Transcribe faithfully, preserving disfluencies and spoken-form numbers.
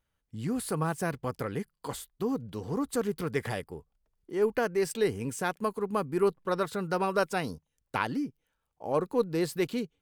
यो समाचारपत्रले कस्तो दोहोरो चरित्र देखाएको! एउटा देशले हिंसात्मक रूपमा विरोध प्रदर्शन दबाउँदा चाहिँ ताली, अर्को देशदेखि